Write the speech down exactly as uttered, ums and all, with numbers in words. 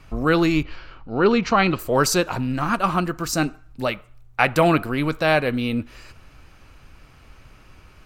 really, really trying to force it. I'm not one hundred percent, like, I don't agree with that. I mean,